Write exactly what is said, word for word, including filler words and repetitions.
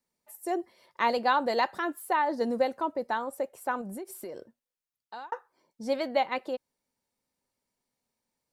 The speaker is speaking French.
attitude à l'égard de l'apprentissage de nouvelles compétences qui semblent difficiles? A. J'évite d'acquérir